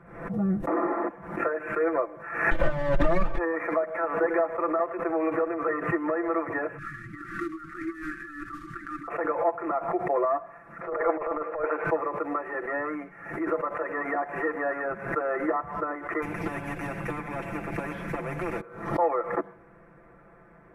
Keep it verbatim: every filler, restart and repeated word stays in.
Cześć, Szymon. No, chyba każdego astronauty tym ulubionym zajęciem moim również naszego okna kupola, z którego możemy spojrzeć z powrotem na Ziemię i, i zobaczenie, jak Ziemia jest jasna i piękna i niebieska właśnie tutaj z samej góry. Over.